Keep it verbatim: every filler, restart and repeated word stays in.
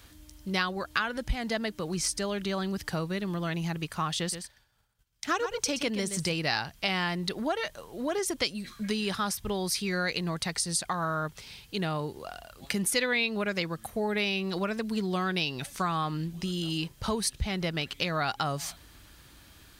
Now we're out of the pandemic, but we still are dealing with COVID and we're learning how to be cautious. How do we take in this data, and what what is it that you, the hospitals here in North Texas are, you know, uh, considering? What are they recording? What are we learning from the post-pandemic era of